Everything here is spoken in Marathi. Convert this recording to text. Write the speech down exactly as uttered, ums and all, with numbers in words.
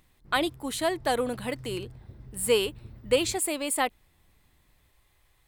आणि कुशल तरुण घडतील, जे देशसेवेसाठी